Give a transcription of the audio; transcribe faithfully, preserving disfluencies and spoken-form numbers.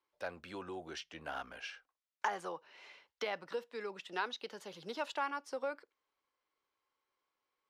dann biologisch dynamisch? Also, der Begriff biologisch dynamisch geht tatsächlich nicht auf Steiner zurück.